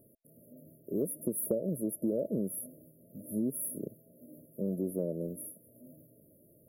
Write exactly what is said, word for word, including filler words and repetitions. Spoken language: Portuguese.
Estes são os espiões? Disse um dos homens.